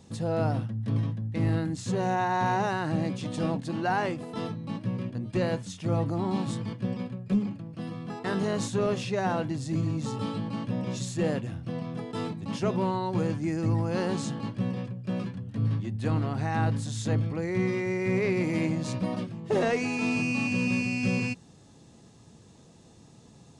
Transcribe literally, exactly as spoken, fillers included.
her inside. She talked to life and death struggles and her social disease. She said, the trouble with you is you don't know how to say please. Hey.